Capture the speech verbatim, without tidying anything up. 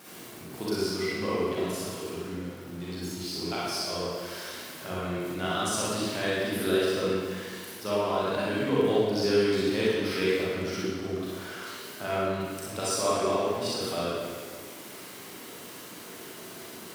Prozesse schon immer ernsthaft auf der Bühne, in dem Sinne nicht so lax, aber ähm, eine Ernsthaftigkeit, die vielleicht dann, sagen wir mal, eine überbordende Seriosität umschlägt an einem bestimmten Punkt. Ähm, das war überhaupt nicht der Fall.